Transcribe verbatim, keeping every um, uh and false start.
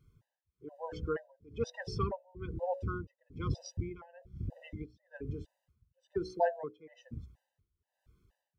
the horse great. It just gets subtle movement, little turns, you can adjust the speed on it, and you can see that it just, just gives slight rotations.